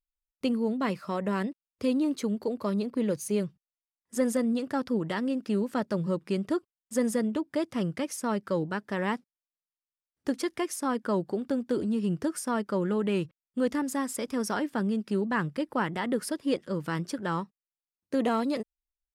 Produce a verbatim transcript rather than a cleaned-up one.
Tình huống bài khó đoán, thế nhưng chúng cũng có những quy luật riêng. Dần dần những cao thủ đã nghiên cứu và tổng hợp kiến thức, dần dần đúc kết thành cách soi cầu baccarat. Thực chất cách soi cầu cũng tương tự như hình thức soi cầu lô đề, người tham gia sẽ theo dõi và nghiên cứu bảng kết quả đã được xuất hiện ở ván trước đó. Từ đó nhận